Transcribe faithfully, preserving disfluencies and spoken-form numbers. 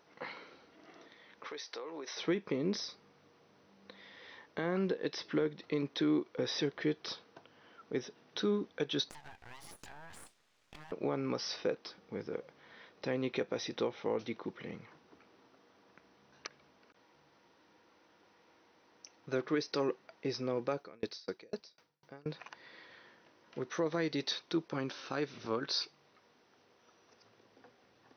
crystal with three pins, and it's plugged into a circuit with two adjustable resistors, one MOSFET with a tiny capacitor for decoupling. The crystal is now back on its socket, and we provide it two point five volts